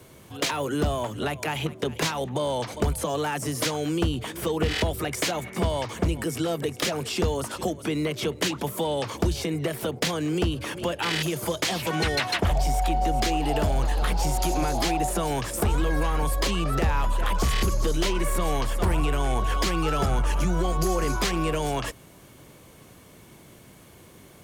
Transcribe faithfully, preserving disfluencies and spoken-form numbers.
Outlaw, like I hit the Powerball. Once all eyes is on me, floating off like Southpaw. Niggas love to count yours, hoping that your paper fall. Wishing death upon me, but I'm here forevermore. I just get debated on, I just get my greatest on. Saint Laurent on speed dial, I just put the latest on. Bring it on, bring it on. You want war, then bring it on.